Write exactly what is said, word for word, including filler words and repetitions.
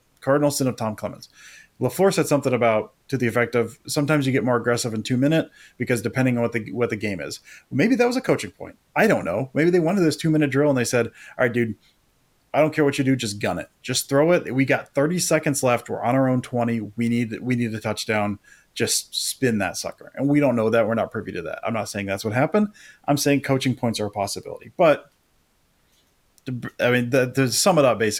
cardinal sin of Tom Clements. LaFleur said something about to the effect of sometimes you get more aggressive in two minute because depending on what the what the game is. Maybe that was a coaching point. I don't know. Maybe they wanted this two minute drill and they said, all right, dude, I don't care what you do, just gun it. Just throw it. We got thirty seconds left. We're on our own twenty. We need we need a touchdown. Just spin that sucker. And we don't know that. We're not privy to that. I'm not saying that's what happened. I'm saying coaching points are a possibility. But I mean, the, to sum it up, basically,